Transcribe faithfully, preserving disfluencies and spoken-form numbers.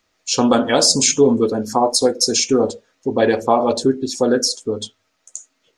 Schon beim ersten Sturm wird ein Fahrzeug zerstört, wobei der Fahrer tödlich verletzt wird.